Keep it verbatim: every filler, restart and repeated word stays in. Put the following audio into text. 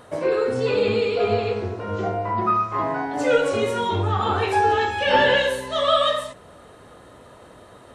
Duty, duties are right like guests.